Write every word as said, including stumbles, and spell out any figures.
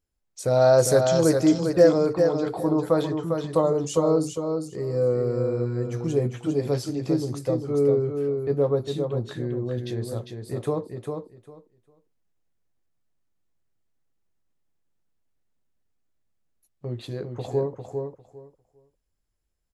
Ça, ça a Ça, toujours ça a été toujours été hyper, euh, comment hyper, euh, dire, comment dire, chronophage et tout, tout chronophage le et temps la tout, même tout le temps la même chose. chose. Et, euh, et du coup, Euh, j'avais du coup, plutôt des j'avais plutôt des facilités, donc c'était facilités, un donc c'était un peu peu rébarbatif. Donc, rébarbatif. euh, Donc, ouais, je euh, dirais ouais, je ça. dirais Et ça. toi? Et toi? Et toi? Ok, Ok, pourquoi? pourquoi? Pourquoi?